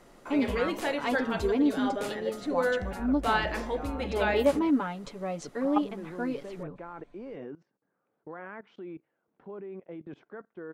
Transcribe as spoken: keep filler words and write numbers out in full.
Like, I'm really excited to start talking about the new album and the tour, but I'm hoping that you guys... I made up my mind to rise early and hurry it through. What God is, we're actually putting a descriptor